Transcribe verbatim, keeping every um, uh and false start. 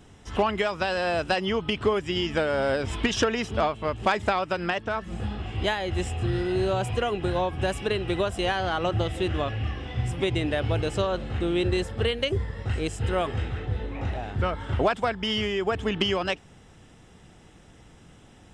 Stronger than, than you because he's a specialist of uh, five thousand meters? Yeah, it is uh, strong of the sprint because he has a lot of speed work, speed in the body. So to win the sprinting, he's strong. Yeah. So what will be what will be your next?